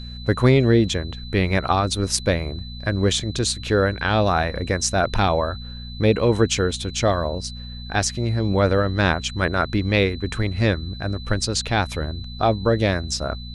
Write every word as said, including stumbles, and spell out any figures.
The Queen Regent, being at odds with Spain and wishing to secure an ally against that power, made overtures to Charles, asking him whether a match might not be made between him and the Princess Catherine of Braganza.